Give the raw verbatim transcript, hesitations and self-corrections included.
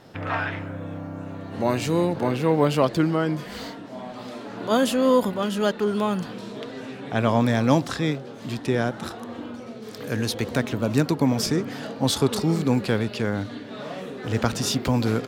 Bonjour, bonjour, bonjour à tout le monde. Bonjour, bonjour à tout le monde. Alors on est à l'entrée du théâtre. Le spectacle va bientôt commencer. On se retrouve donc avec euh, les participants de